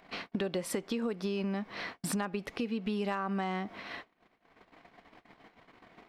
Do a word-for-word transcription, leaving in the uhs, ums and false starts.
do deseti hodin. Z nabídky vybíráme